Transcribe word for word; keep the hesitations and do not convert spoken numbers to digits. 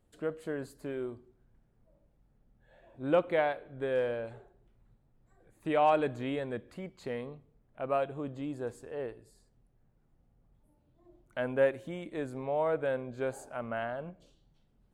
scriptures to look at the theology and the teaching about who Jesus is, and that He is more than just a man,